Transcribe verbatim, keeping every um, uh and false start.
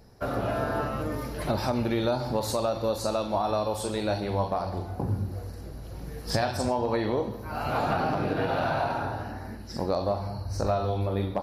Alhamdulillah wassalatu wassalamu ala rasulillahi wa ba'du. Sehat semua Bapak Ibu? Alhamdulillah. Semoga Allah selalu melimpah